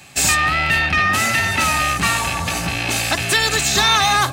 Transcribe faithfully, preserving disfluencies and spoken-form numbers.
To the shore.